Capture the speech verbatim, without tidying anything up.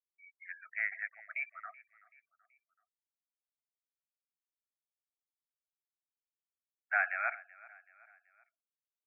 es lo que es el comunismo, ¿no? Dale, a ver.